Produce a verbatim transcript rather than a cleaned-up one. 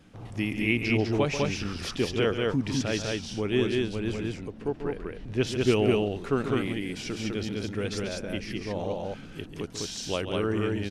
The, the age-old question is still there. there. Who decides, decides what is what is, what is appropriate? This, this bill currently certainly doesn't address that issue at all. It puts librarians